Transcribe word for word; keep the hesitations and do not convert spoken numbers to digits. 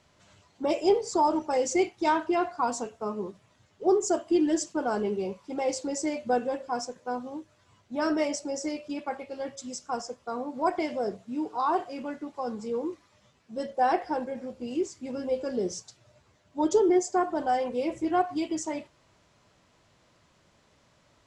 मैं इन सौ रुपए से क्या क्या खा सकता हूँ, उन सब की लिस्ट बना लेंगे कि मैं इसमें से एक बर्गर खा सकता हूँ या मैं इसमें से एक ये पर्टिकुलर चीज़ खा सकता हूँ. What ever you are able to consume with that hundred rupees you will make a list. वो जो लिस्ट आप बनाएंगे फिर आप ये डिसाइड